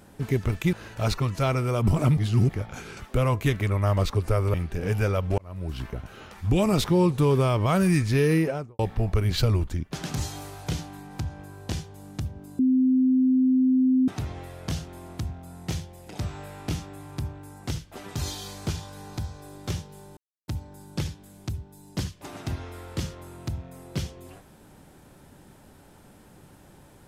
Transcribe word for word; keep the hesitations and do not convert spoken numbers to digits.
Anche per chi ascoltare della buona musica, però chi è che non ama ascoltare veramente e della buona musica? Buon ascolto da Vanni D J, a dopo per i saluti.